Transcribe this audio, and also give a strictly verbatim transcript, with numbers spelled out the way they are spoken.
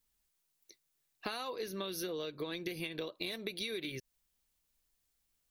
How is Mozilla going to handle ambiguities?